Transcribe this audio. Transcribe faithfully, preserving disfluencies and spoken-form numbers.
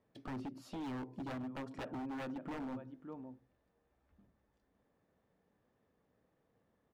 ekspozicio jam post la unua diplomo.